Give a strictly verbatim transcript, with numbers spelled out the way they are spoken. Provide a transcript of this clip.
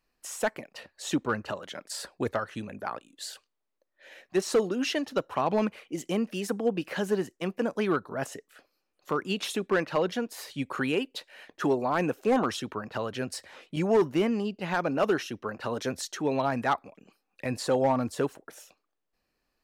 second superintelligence with our human values. This solution to the problem is infeasible because it is infinitely regressive. For each superintelligence you create to align the former superintelligence, you will then need to have another superintelligence to align that one, and so on and so forth.